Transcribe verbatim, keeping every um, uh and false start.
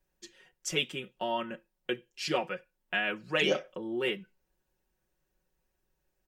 taking on a jobber, uh, Ray yep. Lynn.